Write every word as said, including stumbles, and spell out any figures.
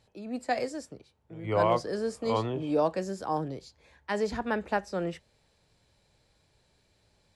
Ibiza ist es nicht. Mykonos ist es nicht. nicht. New York ist es auch nicht. Also ich habe meinen Platz noch nicht